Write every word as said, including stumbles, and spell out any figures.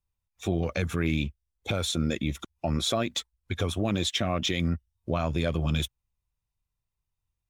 for every person that you've got on site, because one is charging while the other one is